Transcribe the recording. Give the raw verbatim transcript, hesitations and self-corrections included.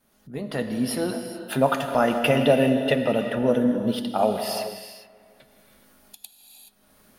Winterdiesel flockt bei kälteren Temperaturen nicht aus.